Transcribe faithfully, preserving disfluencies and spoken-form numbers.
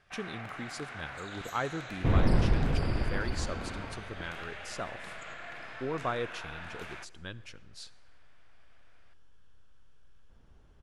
Such an increase of matter would either be by a change in the very substance of the matter itself, or by a change of its dimensions.